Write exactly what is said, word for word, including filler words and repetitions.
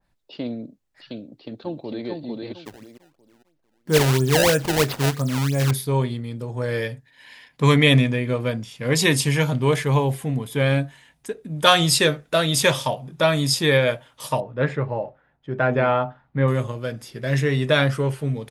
挺挺挺痛苦的一个痛苦的一个事情。对，我觉得这个其实可能应该是所有移民都会都会面临的一个问题，而且其实很多时候，父母虽然在当一切当一切好当一切好的时候，就大家没有任何问题，但是一旦说父母